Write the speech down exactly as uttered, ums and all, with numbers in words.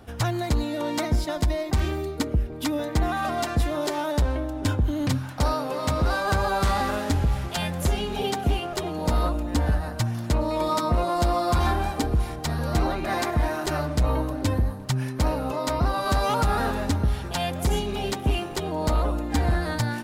ananionyesha baby jua na chora. mm. Oh, oh, oh, eti nikikuona, oh, oh, naona raha mbona. Oh, oh, eti nikikuona,